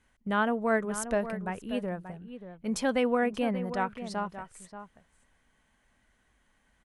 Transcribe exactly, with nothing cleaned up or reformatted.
Not a word was spoken by either of them until they were again in the doctor's office.